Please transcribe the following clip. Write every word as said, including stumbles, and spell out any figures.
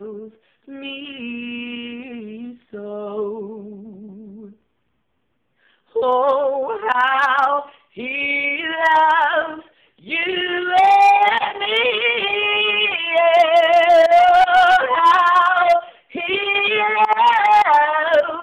loves me so. Oh, how he loves you and me. Oh, how he loves